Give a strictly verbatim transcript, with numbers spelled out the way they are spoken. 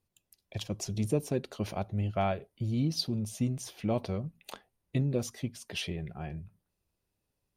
Etwa zu dieser Zeit griff Admiral Yi Sun-sins Flotte in das Kriegsgeschehen ein.